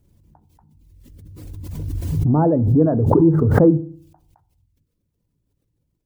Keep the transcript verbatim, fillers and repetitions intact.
Malam yana da kuɗi sosai.